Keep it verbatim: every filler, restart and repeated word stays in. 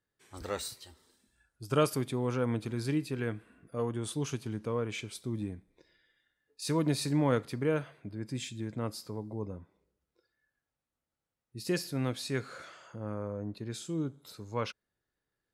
Здравствуйте. Здравствуйте, уважаемые телезрители, аудиослушатели, товарищи в студии. Сегодня седьмое октября две тысячи девятнадцатого года. Естественно, всех э, интересует ваш